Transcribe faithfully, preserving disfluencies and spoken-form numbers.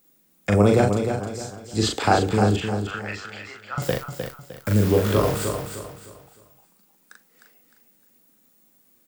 And when I got, when I got, he just patted me on the shoulder, and then looked off.